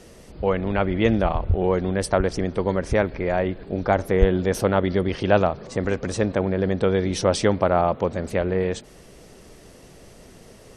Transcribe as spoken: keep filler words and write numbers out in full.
o en una vivienda o en un establecimiento comercial que hay un cartel de zona videovigilada, siempre presenta un elemento de disuasión para potenciales